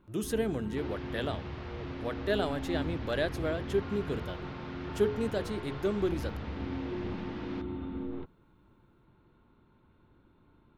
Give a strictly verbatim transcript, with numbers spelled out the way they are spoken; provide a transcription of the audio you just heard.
दुसरें म्हणजे वट्टेलांव. वट्टेलांवाची आमी बऱ्याच वेळा चटणी करतात. चटणी ताची एकदम बरी जाता.